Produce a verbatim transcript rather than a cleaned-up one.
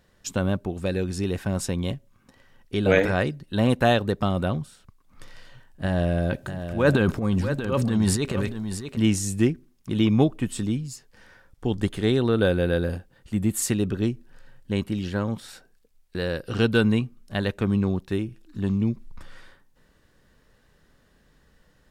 justement pour valoriser l'effet enseignant et l'entraide, ouais. l'interdépendance. Euh, euh, toi, d'un point de vue de prof de musique, avec de musique, les idées et les mots que tu utilises pour décrire là, la, la, la, la, l'idée de célébrer l'intelligence, le, redonner à la communauté le nous.